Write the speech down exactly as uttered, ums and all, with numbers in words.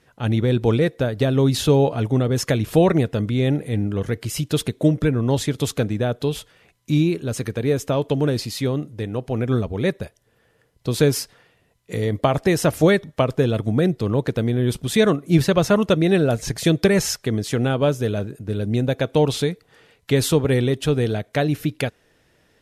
a nivel boleta. Ya lo hizo alguna vez California también en los requisitos que cumplen o no ciertos candidatos, y la Secretaría de Estado toma una decisión de no ponerlo en la boleta. Entonces, eh, en parte esa fue parte del argumento, ¿no?, que también ellos pusieron. Y se basaron también en la sección tres que mencionabas de la, de la enmienda catorce, que es sobre el hecho de la calificación.